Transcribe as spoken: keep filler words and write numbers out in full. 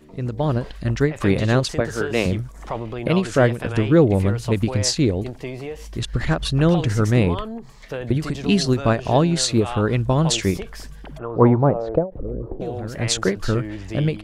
in the bonnet and drapery announced by her name, any fragment of the real woman may be concealed, is perhaps known to her maid, but you could easily buy all you see of her in Bond Street, or you might scalp her and scrape her and make